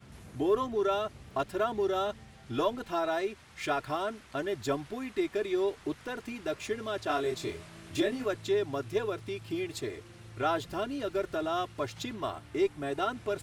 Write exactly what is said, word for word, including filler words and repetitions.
બોરોમુરા, અથરામુરા, લોંગથારાઈ, શાખાન અને જમ્પુઈ ટેકરીઓ ઉત્તરથી દક્ષિણમાં ચાલે છે, જેની વચ્ચે મધ્યવર્તી ખીણ છે. રાજધાની અગરતલા પશ્ચિમમાં એક મેદાન પર